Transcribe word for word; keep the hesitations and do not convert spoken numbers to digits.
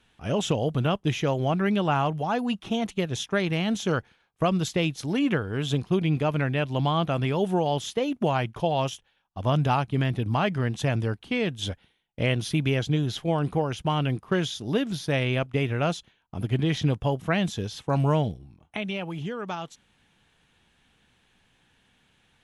I also opened up the show wondering aloud why we can't get a straight answer from the state's leaders, including Governor Ned Lamont, on the overall statewide cost of undocumented migrants and their kids. And C B S News foreign correspondent Chris Livesay updated us on the condition of Pope Francis from Rome. And yeah, we hear about